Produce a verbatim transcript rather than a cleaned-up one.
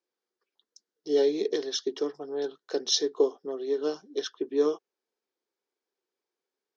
De ahí el escritor Manuel Canseco Noriega escribió